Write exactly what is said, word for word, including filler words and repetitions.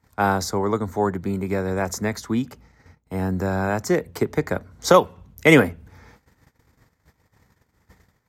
Uh, so we're looking forward to being together. That's next week. And uh, that's it, kit pickup. So anyway,